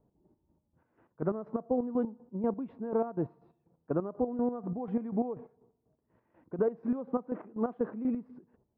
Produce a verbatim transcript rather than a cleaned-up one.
когда нас наполнила необычная радость, когда наполнила нас Божья любовь, когда из слез наших, наших лились